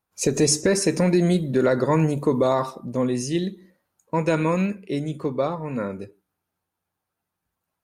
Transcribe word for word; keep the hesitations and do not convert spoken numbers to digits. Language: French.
Cette espèce est endémique de la Grande-Nicobar dans les îles Andaman et Nicobar en Inde.